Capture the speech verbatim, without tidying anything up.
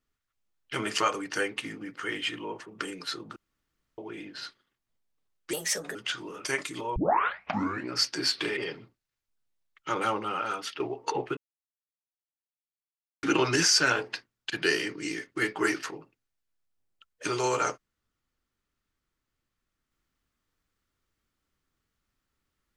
Heavenly Father, we thank you. We praise you, Lord, for being so good, always being so good to us. Thank you, Lord, for bringing us this day and allowing our eyes to open. Even on this side today, we, we're grateful. And Lord, I